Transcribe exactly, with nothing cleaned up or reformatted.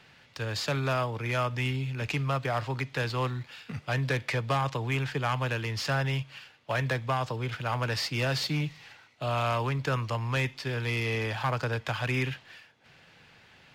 تسلى ورياضي، لكن ما بيعرفوك انت زول عندك باع طويل في العمل الإنساني وعندك باع طويل في العمل السياسي، آه وانت انضميت لحركة التحرير